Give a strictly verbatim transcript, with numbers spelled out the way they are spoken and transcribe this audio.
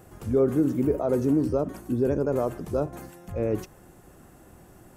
Gördüğünüz gibi aracımızla üzerine kadar rahatlıkla e,